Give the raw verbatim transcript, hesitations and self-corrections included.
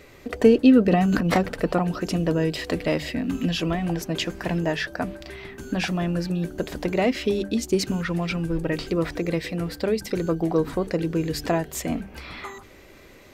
И выбираем контакт, к которому хотим добавить фотографию. Нажимаем на значок карандашика. Нажимаем «Изменить под фотографией», и здесь мы уже можем выбрать либо фотографии на устройстве, либо Google Фото, либо иллюстрации.